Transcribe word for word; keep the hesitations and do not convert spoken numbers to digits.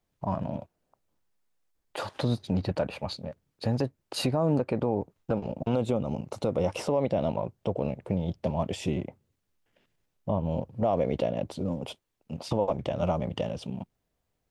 あの、ちょっとずつ似てたりしますね。全然違うんだけど、でも同じようなもの。例えば焼きそばみたいなのはどこの国に行ってもあるし、あの、ラーメンみたいなやつの、ちょっとそばみたいなラーメンみたいなやつも